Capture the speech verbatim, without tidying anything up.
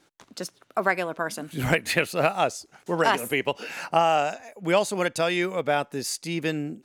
just a regular person. Right, just us. We're regular us. people. Uh, we also want to tell you about this Stephen